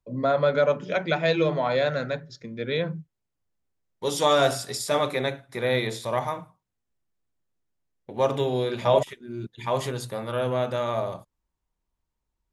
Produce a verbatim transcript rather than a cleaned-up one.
ما ما جربتوش أكلة حلوة معينة هناك في اسكندرية؟ بص، هو السمك هناك رايق الصراحة. وبرضو اه. الحواوشي الحواوشي الاسكندراني بقى ده